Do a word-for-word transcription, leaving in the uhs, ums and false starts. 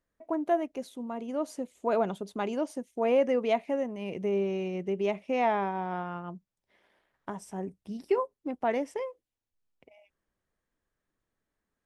cuenta de que su marido se fue, bueno, su exmarido se fue de viaje de, ne- de, de viaje a, a Saltillo, me parece.